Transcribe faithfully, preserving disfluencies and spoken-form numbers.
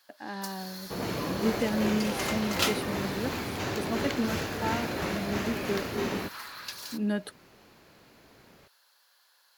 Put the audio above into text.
À déterminer son éducation à mesure. Parce qu'en fait, moi, je pars, je me dis que notre